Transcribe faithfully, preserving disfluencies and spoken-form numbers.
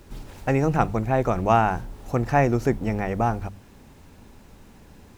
อันนี้ต้องถามคนไข้ก่อนว่าคนไข้รู้สึกยังไงบ้างครับ